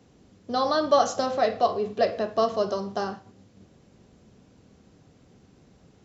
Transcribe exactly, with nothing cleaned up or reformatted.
Norman bought Stir Fried Pork with Black Pepper for Donta